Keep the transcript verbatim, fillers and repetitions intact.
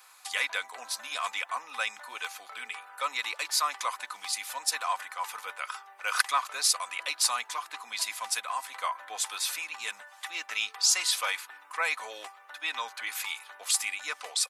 Jy dink ons nie aan die aanlyn kode voldoen nie, kan jy die Uitsaai Klagtekommissie van Suid-Afrika verwittig. Rig klagtes aan die Uitsaai Klagtekommissie van Suid-Afrika, posbus vier een twee drie ses vyf, Craig Hall twee nul twee vier, of stuur die e-pos